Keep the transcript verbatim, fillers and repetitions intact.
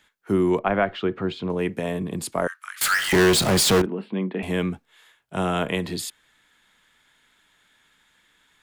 who I've actually personally been inspired by for years. I started listening to him uh, and his